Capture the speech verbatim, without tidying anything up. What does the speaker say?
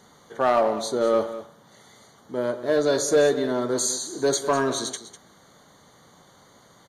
problem. So, but as I said, you know, this this furnace is